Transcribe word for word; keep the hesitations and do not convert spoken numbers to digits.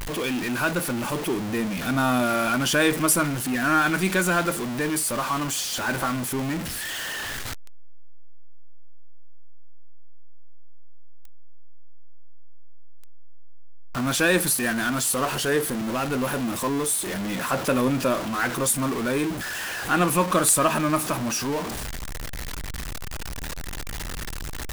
الهدف اللي احطه قدامي. انا انا شايف مثلا في انا انا في كذا هدف قدامي الصراحه، انا مش عارف اعمل فيهم ايه. انا شايف يعني انا الصراحه شايف ان بعد الواحد ما يخلص، يعني حتى لو انت معاك راس مال قليل، انا بفكر الصراحه ان انا افتح مشروع.